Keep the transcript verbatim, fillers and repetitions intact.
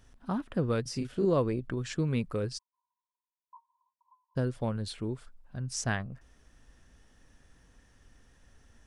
Afterwards, he flew away to a shoemaker's shelf on his roof and sang.